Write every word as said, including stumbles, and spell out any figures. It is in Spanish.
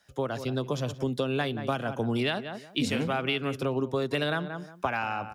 por haciendo cosas punto online barra comunidad y se os va a abrir nuestro grupo de Telegram para